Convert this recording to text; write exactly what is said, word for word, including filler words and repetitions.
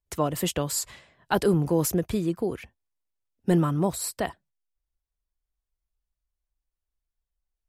lätt var det förstås att umgås med pigor. Men man måste.